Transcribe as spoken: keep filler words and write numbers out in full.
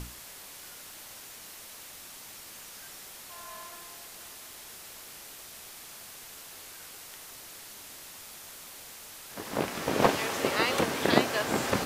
There's the island behind us.